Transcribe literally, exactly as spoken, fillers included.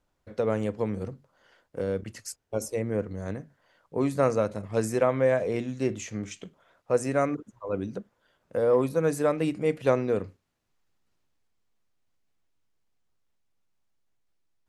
da ben yapamıyorum. Ee, bir tık ben sevmiyorum yani. O yüzden zaten Haziran veya Eylül diye düşünmüştüm. Haziran'da alabildim. Ee, o yüzden Haziran'da gitmeyi planlıyorum.